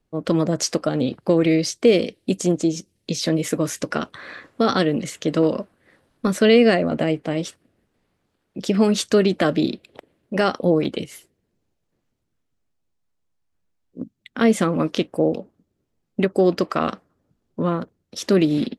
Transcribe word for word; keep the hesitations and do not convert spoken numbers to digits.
友達とかに合流して一日一緒に過ごすとかはあるんですけど、まあそれ以外は大体ひ基本一人旅が多いです。愛さんは結構旅行とかは一人